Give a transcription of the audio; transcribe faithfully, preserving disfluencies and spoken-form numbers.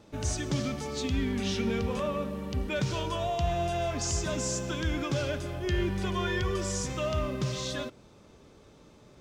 Ці будуть ті жнива, де колосся стигле, і твої уста ще